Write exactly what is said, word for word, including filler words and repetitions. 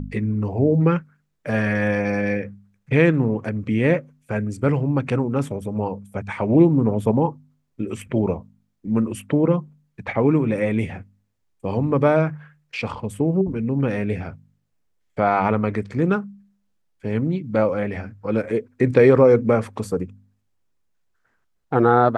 ان هما آه كانوا انبياء، فبالنسبه لهم هم كانوا ناس عظماء، فتحولوا من عظماء لاسطوره، من اسطوره اتحولوا الى الهه. فهم بقى شخصوهم ان هم الهه، فعلى ما جت لنا فاهمني بقوا الهه. ولا إيه؟ انت ايه رايك بقى في القصه دي؟ انا